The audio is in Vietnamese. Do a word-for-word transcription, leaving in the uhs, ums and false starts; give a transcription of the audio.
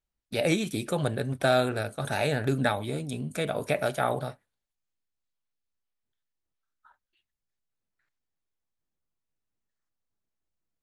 Dạ ý chỉ có mình Inter là có thể là đương đầu với những cái đội khác ở châu Âu thôi.